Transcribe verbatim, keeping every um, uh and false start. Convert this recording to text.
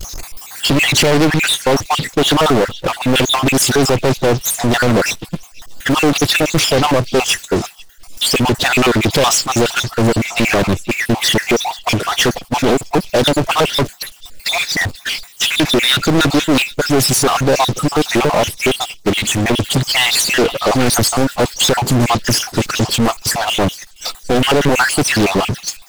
Şimdi içeride bir fazla taşılar var. Bunlardan birisi de zaten fazlasından var. Şunu geçirmiş sana madde çıktı. İşte bu kendi örgütü aslında zaten kazanmıştı yani. Bir şey yok. Çok mutlu oldu. Adam o kadar çok çünkü yakında bir mühendisisi adı altında diyor artık şimdi Türkiye işte Anayasası'nın altmış altı maddesi kırk iki maddesi var. Onlara muhakkak ediyorlar.